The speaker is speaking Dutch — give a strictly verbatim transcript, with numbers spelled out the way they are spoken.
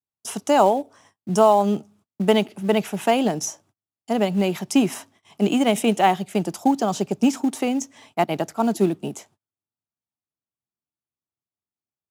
vertel, dan ben ik, ben ik vervelend. En dan ben ik negatief. En iedereen vindt eigenlijk vindt het goed. En als ik het niet goed vind, ja, nee, dat kan natuurlijk niet.